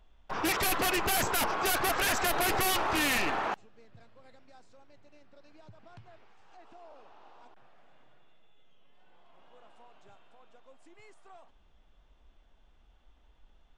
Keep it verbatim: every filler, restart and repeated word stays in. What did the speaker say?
Il colpo di testa di Acquafresca, poi Conti! Subentra ancora Cambiasso, la mette dentro, deviata Panner e gol! Ancora Foggia, Foggia col sinistro!